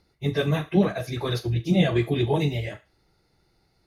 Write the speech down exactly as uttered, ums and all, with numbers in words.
Internatūrą atliko Respublikinėje vaikų ligoninėje.